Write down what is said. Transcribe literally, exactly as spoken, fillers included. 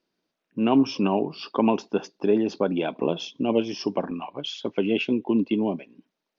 Noms nous, com els d'estrelles variables, noves i supernoves, s'afegeixen contínuament.